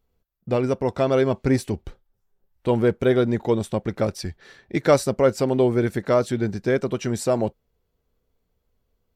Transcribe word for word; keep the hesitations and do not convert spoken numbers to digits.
da li zapravo kamera ima pristup tom web pregledniku, odnosno aplikaciji. I kasnije napraviti samo novu verifikaciju identiteta, to će mi samo